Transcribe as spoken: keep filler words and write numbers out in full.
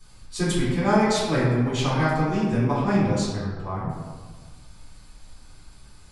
Since we cannot explain them, we shall have to leave them behind us, I replied.